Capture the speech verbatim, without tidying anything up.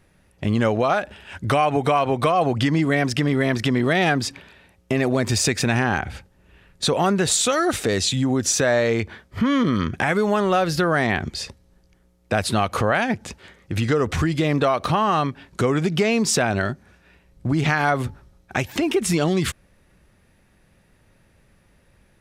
And you know what? Gobble, gobble, gobble. Give me Rams, give me Rams, give me Rams. And it went to six and a half. So on the surface, you would say, hmm, everyone loves the Rams. That's not correct. If you go to pregame dot com, go to the Game Center, we have, I think it's the only